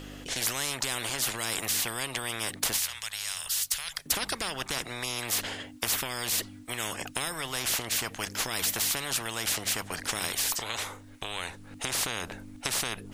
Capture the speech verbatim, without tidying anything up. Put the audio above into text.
he's laying down his right and surrendering it to somebody else. Talk talk about what that means as far as, you know, our relationship with Christ, the sinner's relationship with Christ. Well, boy, he said, he said,